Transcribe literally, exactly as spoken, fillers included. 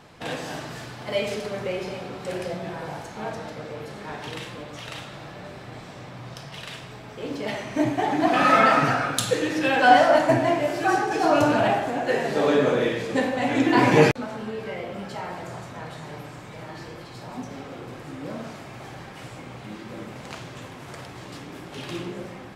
En even door deze deze naar laten praten, door deze haar met. Jeetje. Dus uh, dat is wel echt. Het is alleen maar deze. Mag je hier de initialen met achternaam schrijven? Daarnaast eventjes de hand.